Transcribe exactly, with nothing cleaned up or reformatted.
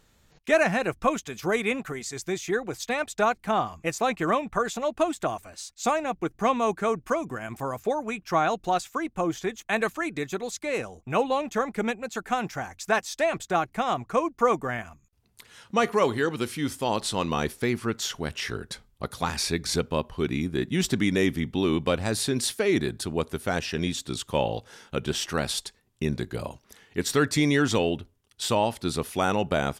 Get ahead of postage rate increases this year with Stamps dot com. It's like your own personal post office. Sign up with promo code PROGRAM for a four-week trial plus free postage and a free digital scale. No long-term commitments or contracts. That's Stamps dot com, code PROGRAM. Mike Rowe here with a few thoughts on my favorite sweatshirt. A classic zip-up hoodie that used to be navy blue but has since faded to what the fashionistas call a distressed indigo. It's thirteen years old, soft as a flannel bath